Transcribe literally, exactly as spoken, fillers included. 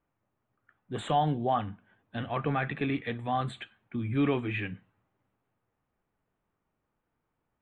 The song won and automatically advanced to Eurovision.